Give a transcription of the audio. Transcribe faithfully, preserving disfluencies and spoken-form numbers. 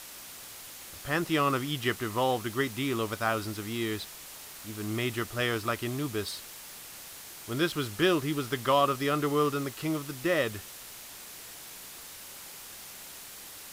The pantheon of Egypt evolved a great deal over thousands of years, even major players like Anubis. When this was built, he was the god of the underworld and the king of the dead.